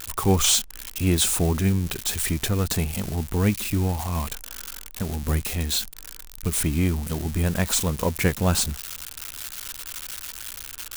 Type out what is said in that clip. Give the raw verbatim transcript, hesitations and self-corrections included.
Of course, he is foredoomed to futility. It will break your heart. It will break his. But for you, it will be an excellent object lesson.